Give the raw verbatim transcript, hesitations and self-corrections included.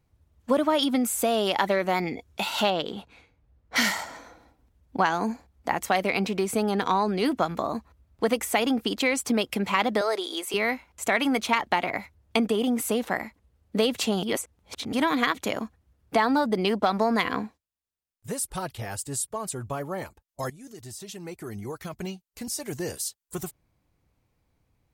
What do I even say other than, hey? Well, that's why they're introducing an all-new Bumble, with exciting features to make compatibility easier, starting the chat better, and dating safer. They've changed. You don't have to. Download the new Bumble now. This podcast is sponsored by Ramp. Are you the decision maker in your company? Consider this. For the